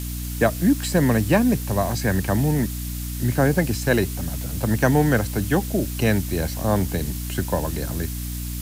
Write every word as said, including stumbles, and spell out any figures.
Ja yksi semmoinen jännittävä asia, mikä, mun, mikä on jotenkin selittämätöntä, mikä mun mielestä joku kenties Antin psykologiaan